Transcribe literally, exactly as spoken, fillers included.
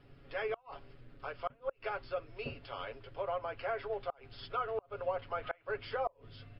day off. I finally got some me time to put on my casual tights, snuggle up, and watch my favorite shows.